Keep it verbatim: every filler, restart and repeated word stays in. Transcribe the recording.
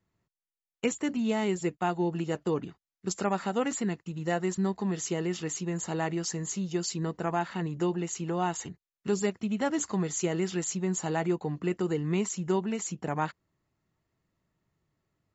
Este día es de pago obligatorio. Los trabajadores en actividades no comerciales reciben salarios sencillos si no trabajan y doble si lo hacen. Los de actividades comerciales reciben salario completo del mes y doble si trabajan.